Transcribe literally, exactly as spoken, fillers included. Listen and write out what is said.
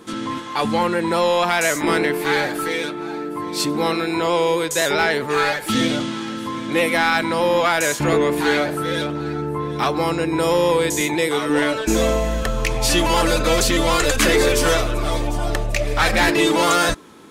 I wanna know how that money feel. She wanna know if that life real. Nigga, I know how that struggle feel. I wanna know if these niggas real. She wanna go, she wanna take a trip. I got these ones.